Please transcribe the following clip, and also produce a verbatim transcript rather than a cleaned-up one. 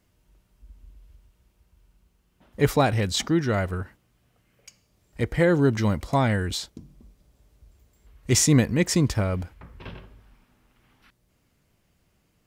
a flathead screwdriver, a pair of rib joint pliers, a cement mixing tub,